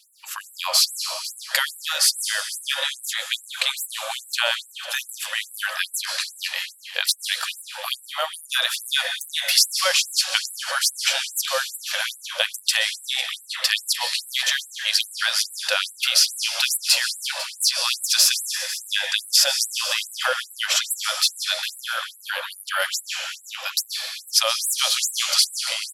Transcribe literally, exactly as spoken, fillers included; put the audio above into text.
Regardless, we're looking for one time the information that's okay. That's pretty cool. Remember that if you have a piece of questions about the first question, or you like to take the potential future using present piece of tier you like to sit and essentially part of the questions about the direction. So that's what you'll just be.